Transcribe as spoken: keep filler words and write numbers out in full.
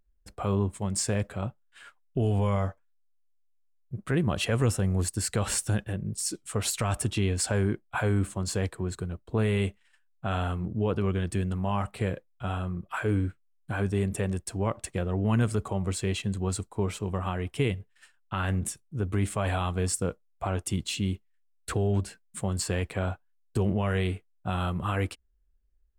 Paulo Fonseca over pretty much everything was discussed and for strategy as how, how Fonseca was going to play, um, what they were going to do in the market, um, how how they intended to work together. One of the conversations was, of course, over Harry Kane. And the brief I have is that Paratici told Fonseca, don't worry, um, Harry